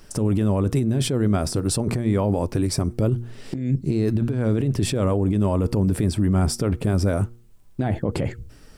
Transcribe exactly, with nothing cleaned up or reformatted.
originalet innan jag kör remastered, och sån kan ju jag vara till exempel. Mm. Du behöver inte köra originalet om det finns remastered, kan jag säga. Nej, okej. Okay.